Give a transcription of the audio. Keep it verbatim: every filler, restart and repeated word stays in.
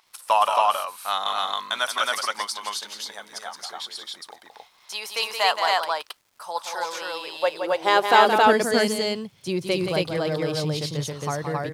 thought of. Thought of. Um, and that's and what I think is most, most interesting having these conversations with people. Do you think, do you think that, that, like, culturally, when you, when you have found a person, do you think, do you think like, your relationship is harder